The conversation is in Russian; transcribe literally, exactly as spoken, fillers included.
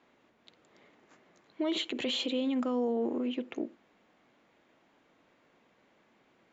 мультики про сиреноголового ютуб